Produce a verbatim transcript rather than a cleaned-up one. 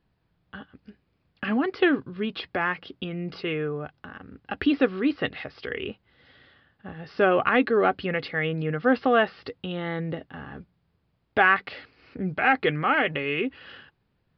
Um, I want to reach back into um, a piece of recent history. Uh, so I grew up Unitarian Universalist, and uh, back back in my day,